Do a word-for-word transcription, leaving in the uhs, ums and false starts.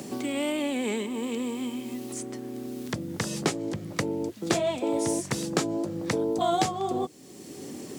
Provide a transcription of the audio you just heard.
danced. Yes. Oh.